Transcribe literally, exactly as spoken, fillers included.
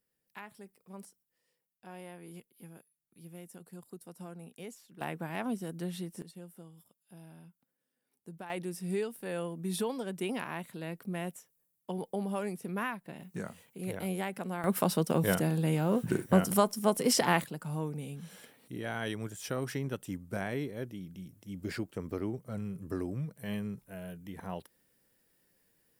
Eigenlijk, want uh, ja, je, je, je weet ook heel goed wat honing is, blijkbaar. Hè? Want er zit dus heel veel... Uh, de bij doet heel veel bijzondere dingen eigenlijk met... Om, om honing te maken. Ja. En, ja. en jij kan daar ook vast wat over ja. vertellen, Leo. De, Want ja. wat, wat is eigenlijk honing? Ja, je moet het zo zien dat die bij, hè, die, die, die bezoekt een, beroe, een bloem en uh, die haalt